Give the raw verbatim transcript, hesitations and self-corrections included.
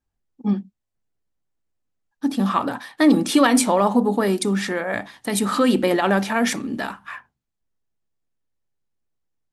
嗯，那挺好的。那你们踢完球了，会不会就是再去喝一杯、聊聊天儿什么的？